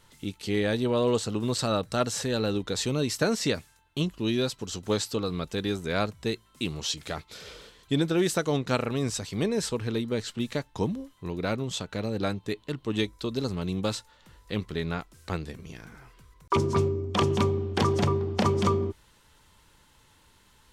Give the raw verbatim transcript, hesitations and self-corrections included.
y que ha llevado a los alumnos a adaptarse a la educación a distancia, incluidas por supuesto las materias de arte y música. Y en entrevista con Carmenza Jiménez, Jorge Leiva explica cómo lograron sacar adelante el proyecto de las marimbas en plena pandemia.